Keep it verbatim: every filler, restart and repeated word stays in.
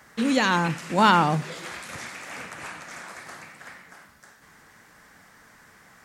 Halleluja, wow.